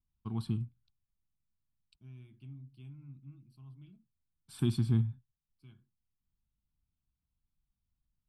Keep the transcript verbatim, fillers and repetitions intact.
algo así. Eh, ¿quién, quién? Mm, ¿Son los mil? Sí, sí, sí. Sí.